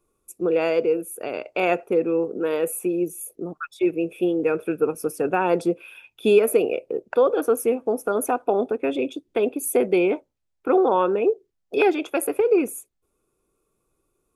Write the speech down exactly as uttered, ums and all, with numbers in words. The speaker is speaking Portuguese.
mulheres é, hétero, né, cis, normativo, enfim, dentro da sociedade, que, assim, toda essa circunstância aponta que a gente tem que ceder para um homem e a gente vai ser feliz.